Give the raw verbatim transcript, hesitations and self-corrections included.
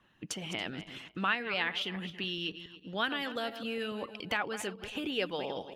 to him, my reaction would be, one, I love you. That was a pitiable